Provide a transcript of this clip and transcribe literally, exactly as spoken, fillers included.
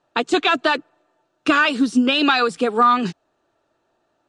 I took out that guy whose name I always get wrong.